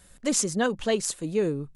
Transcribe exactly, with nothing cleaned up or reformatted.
This is no place for you.